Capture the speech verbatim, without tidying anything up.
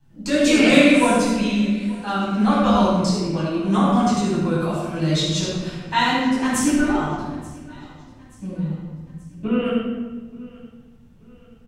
Don't you yes. really want to be um, not beholden to anybody, not want to do the work of the relationship, and, and sleep around? Mm. Mm.